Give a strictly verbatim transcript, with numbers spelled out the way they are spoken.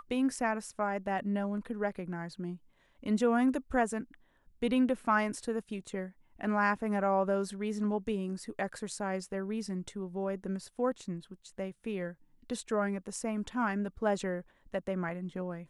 being satisfied that no one could recognize me, enjoying the present, bidding defiance to the future, and laughing at all those reasonable beings who exercise their reason to avoid the misfortunes which they fear, destroying at the same time the pleasure that they might enjoy.